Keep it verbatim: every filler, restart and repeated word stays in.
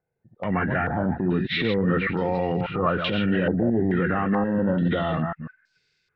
oh my God, Humphrey was killing this role. So I sent him the idea. He's like, I'm in. And, um,